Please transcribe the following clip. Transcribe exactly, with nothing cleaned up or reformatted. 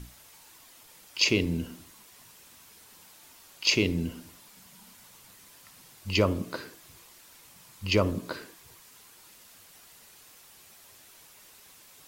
chin, chin, junk, junk.